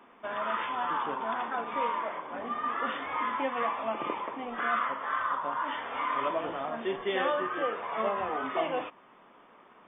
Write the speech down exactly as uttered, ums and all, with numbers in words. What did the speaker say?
来了，然后还有这个，接不了了，那个。好的，我来帮你拿。谢谢谢谢。然后这个，这个。